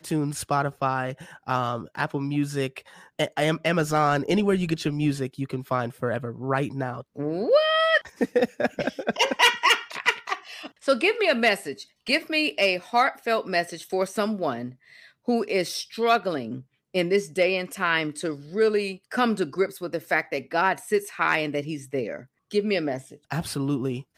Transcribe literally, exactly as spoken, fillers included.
iTunes, Spotify, um, Apple Music, a- Amazon, anywhere you get your music, you can find Forever right now. What? So give me a message. Give me a heartfelt message for someone who is struggling in this day and time to really come to grips with the fact that God sits high and that he's there. Give me a message. Absolutely.